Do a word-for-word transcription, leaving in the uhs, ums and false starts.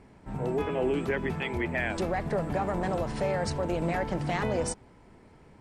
or we're going to lose everything we have. Director of Governmental Affairs for the American Family